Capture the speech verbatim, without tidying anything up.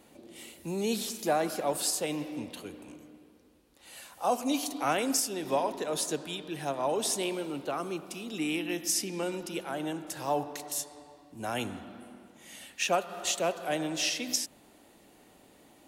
Nicht gleich auf Senden drücken. Auch nicht einzelne Worte aus der Bibel herausnehmen und damit die Lehre zimmern, die einem taugt. Nein, statt einen Shitstorm